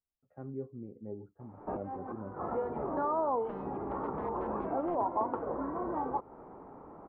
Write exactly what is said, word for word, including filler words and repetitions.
cambios me, me gustan bastante. ¿Sí no? No.